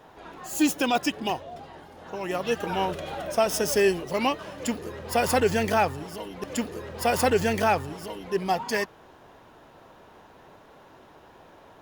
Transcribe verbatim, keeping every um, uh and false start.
systématiquement. Regardez comment ça, c'est vraiment, tu, ça, ça devient grave. Ils ont, tu, ça, ça devient grave. Ils ont des maquettes.